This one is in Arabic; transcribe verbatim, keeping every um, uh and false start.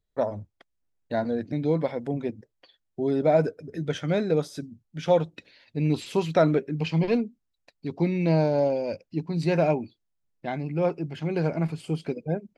طبعا. يعني الاتنين دول بحبهم جدا. وبقى د- البشاميل بس بشرط ان الصوص بتاع الب- البشاميل يكون آه، يكون زياده قوي. يعني اللي هو البشاميل غرقانه في الصوص كده، فاهم؟